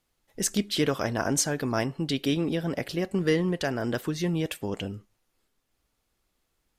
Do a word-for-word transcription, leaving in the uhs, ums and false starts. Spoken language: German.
Es gibt jedoch eine Anzahl Gemeinden, die gegen ihren erklärten Willen miteinander fusioniert wurden.